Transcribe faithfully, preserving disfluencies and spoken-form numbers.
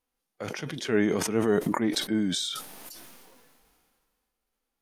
A tributary of the river Great Ouse.